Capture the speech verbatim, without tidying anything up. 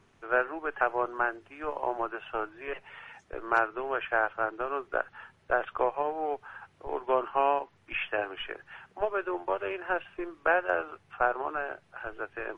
و رو به توانمندی و آماده سازی مردم و شهروندان و دستگاه‌ها و ارگان‌ها بیشتر میشه. ما به دنبال این هستیم بعد از فرمان حضرت